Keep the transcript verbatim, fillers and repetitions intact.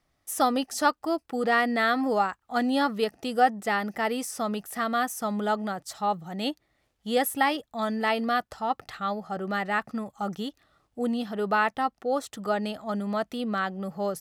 समीक्षकको पुरा नाम वा अन्य व्यक्तिगत जानकारी समीक्षामा संलग्न छ भने यसलाई अनलाइनमा थप ठाउँहरूमा राख्नुअघि उनीहरूबाट पोस्ट गर्ने अनुमति माग्नुहोस्।